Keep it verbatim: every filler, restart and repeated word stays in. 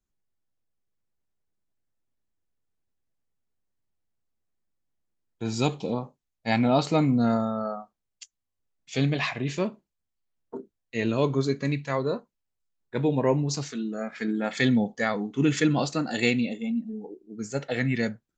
بالظبط اه. يعني اصلا آه، فيلم الحريفه اللي هو الجزء التاني بتاعه ده، جابوا مروان موسى في ال- في الفيلم وبتاعه، وطول الفيلم اصلا اغاني اغاني، وبالذات اغاني راب.